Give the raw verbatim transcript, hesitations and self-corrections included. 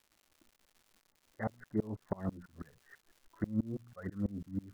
Catskill Farms Rich, creamy, vitamin D